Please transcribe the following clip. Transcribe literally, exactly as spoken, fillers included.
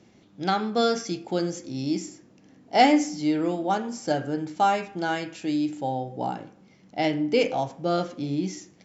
number sequence is S zero one seven five nine three four Y and date of birth is